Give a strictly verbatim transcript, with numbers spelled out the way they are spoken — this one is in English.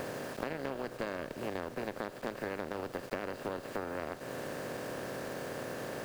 I don't know what the, you know, being across the country, I don't know what the status was for, uh,